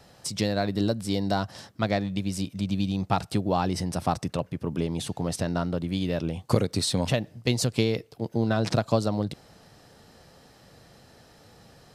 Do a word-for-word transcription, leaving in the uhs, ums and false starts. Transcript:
generali dell'azienda, magari divisi, li dividi in parti uguali senza farti troppi problemi su come stai andando a dividerli. Correttissimo. Cioè, penso che un'altra cosa molto